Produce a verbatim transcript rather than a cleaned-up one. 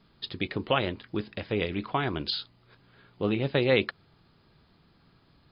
to be compliant with F A A requirements. Well, the F A A